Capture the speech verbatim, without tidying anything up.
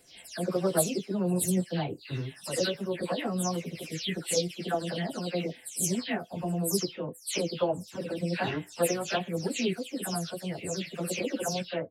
Он такой был плодит, и скинул ему именно сценарий. Mm-hmm. Вот это очень было прикольно, он много каких-то список своих скидал в интернет, он в итоге, единственное, он, по-моему, выпустил третий том этого дневника, mm-hmm. вот я его спрашиваю, будет ли их команда, что-то нет, я выпустил только третий, потому что